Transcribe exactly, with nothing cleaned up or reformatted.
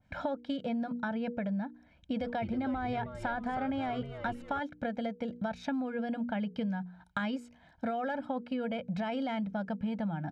Hockey എന്നും അറിയപ്പെടുന്ന ഇത് കഠിനമായ, സാധാരണയായി അസ്ഫാൽട്ട് പ്രതലത്തിൽ വർഷം മുഴുവനും കളിക്കുന്ന ഐസ് റോളർ ഹോക്കിയുടെ ഡ്രൈ ലാൻഡ് വകഭേദമാണ്.